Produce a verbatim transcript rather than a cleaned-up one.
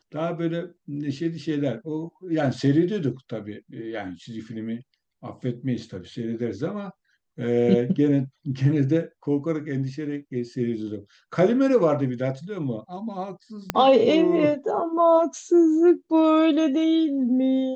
Daha böyle neşeli şeyler. O yani seyrediyorduk tabii. E, Yani çizgi filmi affetmeyiz tabii, seyrederiz ama e, gene gene de korkarak, endişerek e, seyrediyorduk. Kalimero vardı bir de, hatırlıyor musun? Ama haksızlık Ay bu. evet ama haksızlık böyle değil mi?